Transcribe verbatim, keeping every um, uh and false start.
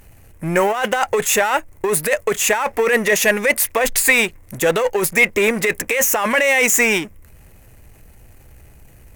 ਨੋਆ ਦਾ ਉਤਸ਼ਾਹ ਉਸਦੇ ਉਤਸ਼ਾਹਪੂਰਨ ਜਸ਼ਨ ਵਿੱਚ ਸਪਸ਼ਟ ਸੀ ਜਦੋਂ ਉਸਦੀ ਟੀਮ ਜਿੱਤ ਕੇ ਸਾਹਮਣੇ ਆਈ ਸੀ।